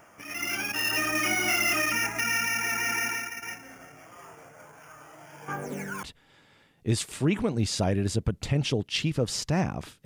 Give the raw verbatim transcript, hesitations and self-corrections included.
is frequently cited as a potential chief of staff